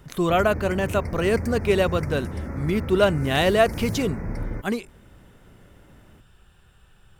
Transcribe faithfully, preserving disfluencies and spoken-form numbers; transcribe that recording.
चुराडा करण्याचा प्रयत्न केल्याबद्दल मी तुला न्यायालयात खेचीन आणि